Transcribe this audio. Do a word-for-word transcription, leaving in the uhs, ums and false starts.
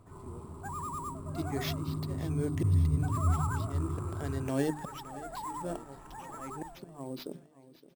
Die Geschichte ermöglicht den Rezipienten eine neue Perspektive auf das eigene Zuhause.